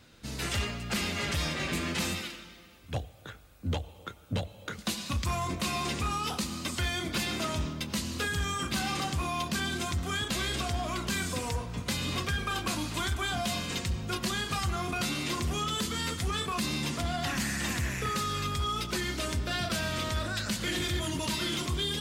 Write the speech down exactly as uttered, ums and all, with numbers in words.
Doc, doc, doc.